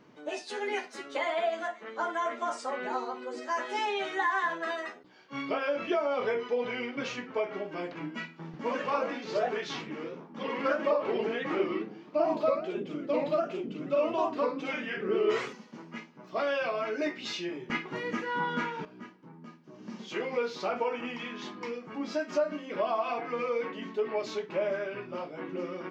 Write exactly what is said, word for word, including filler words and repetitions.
Et sur l'urticaire, en enlevant son gant, pour se gratter la main. Très bien répondu, mais je suis pas convaincu. On n'est pas des imbéciles, complètement pour les bleus. Dans notre dans notre dans notre atelier bleu. Frère l'épicier. Sur le symbolisme, vous êtes admirable. Dites-moi ce qu'est la règle.